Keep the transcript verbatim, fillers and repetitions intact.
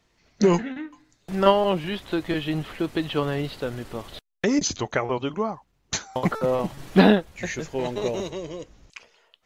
Non. Non, juste que j'ai une flopée de journalistes à mes portes. Eh, c'est ton quart d'heure de gloire. Encore. Tu chaufferas encore.